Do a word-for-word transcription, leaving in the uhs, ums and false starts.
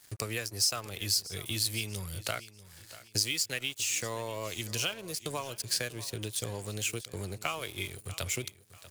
пов'язані саме із, із війною, так? Звісна річ, що і в державі не існувало цих сервісів до цього, вони швидко виникали і там швидко